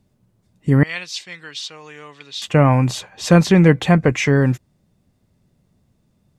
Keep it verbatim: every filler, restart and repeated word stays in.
He ran his fingers slowly over the stones, sensing their temperature and